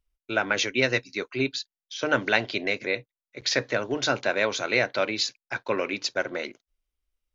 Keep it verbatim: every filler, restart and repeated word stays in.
La majoria de videoclips són en blanc i negre excepte alguns altaveus aleatoris acolorits vermell.